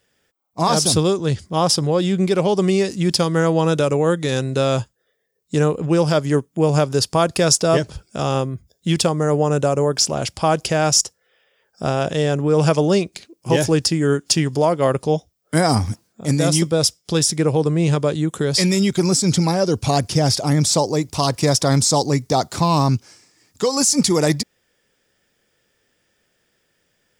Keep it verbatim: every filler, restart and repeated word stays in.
Awesome. Absolutely. Awesome. Well, you can get a hold of me at utah marijuana dot org, and, uh, you know, we'll have your, we'll have this podcast up, yep. um, utah marijuana dot org slash podcast. Uh, and we'll have a link hopefully yeah. to your, to your blog article. Yeah. And uh, that's then you, the best place to get a hold of me. How about you, Chris? And then you can listen to my other podcast, I Am Salt Lake Podcast, I am salt lake dot com. Go listen to it. I do.